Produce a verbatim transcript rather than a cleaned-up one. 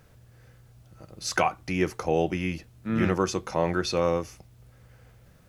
uh, Scott D. of Colby, mm. Universal Congress of,